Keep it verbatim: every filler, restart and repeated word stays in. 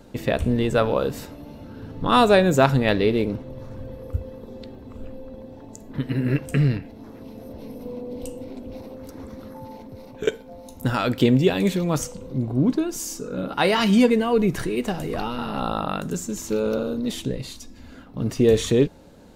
Gefährtenleserwolf. Mal seine Sachen erledigen. Na, geben die eigentlich irgendwas Gutes? Äh, ah ja, hier genau, die Treter. Ja, das ist äh, nicht schlecht. Und hier Schild.